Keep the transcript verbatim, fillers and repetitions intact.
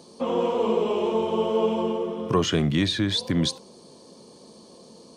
Προσεγγίσεις στη μυστική